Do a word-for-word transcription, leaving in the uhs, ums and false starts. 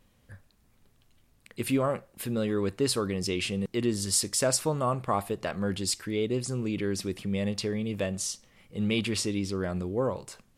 If you aren't familiar with this organization, it is a successful nonprofit that merges creatives and leaders with humanitarian events in major cities around the world.